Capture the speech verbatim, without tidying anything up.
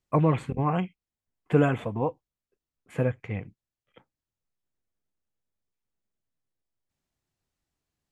قمر صناعي طلع الفضاء سنة كام؟